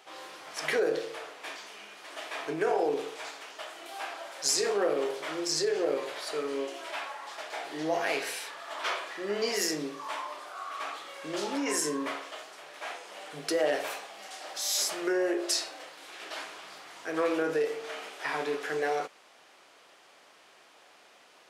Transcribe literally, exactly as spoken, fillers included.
It's good. Null. Zero. Zero. So life. Nizn. Nizn. Death. Smert. I don't know the how to pronounce